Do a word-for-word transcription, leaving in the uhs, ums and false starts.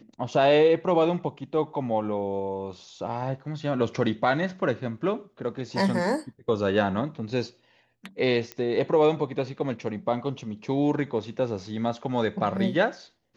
O sea, he probado un poquito como los, ay, ¿cómo se llama? Los choripanes, por ejemplo. Creo que sí son Ajá. típicos de allá, ¿no? Entonces, este, he probado un poquito así como el choripán con chimichurri, cositas así, más como de Ujú. parrillas.